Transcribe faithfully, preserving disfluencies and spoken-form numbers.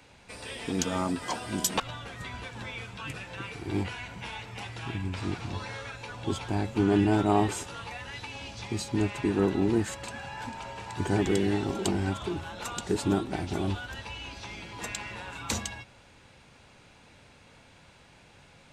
Trên đàm. Just backing the nut off just enough to be able to lift the carburetor out when I have to put this nut back on.